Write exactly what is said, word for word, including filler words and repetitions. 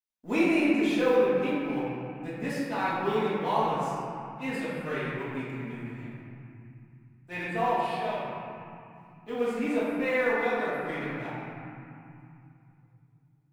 We need to show the people that this guy, William Wallace, is afraid of what we can do to him. That it's all show. It was, he's a fair weather freedom guy.